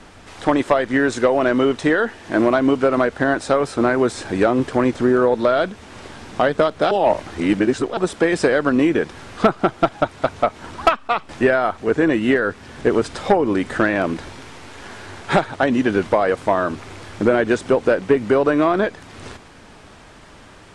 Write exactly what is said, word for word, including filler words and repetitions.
twenty-five years ago when I moved here, and when I moved out of my parents' house when I was a young twenty-three-year-old lad, I thought that all even is all the space I ever needed. Yeah, within a year, it was totally crammed. I needed to buy a farm, and then I just built that big building on it.